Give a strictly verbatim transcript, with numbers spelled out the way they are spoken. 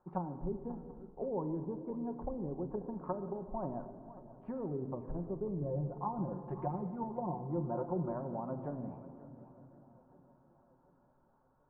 becoming a patient, or you're just getting acquainted with this incredible plant, Curaleaf of Pennsylvania is honored to guide you along your medical marijuana journey.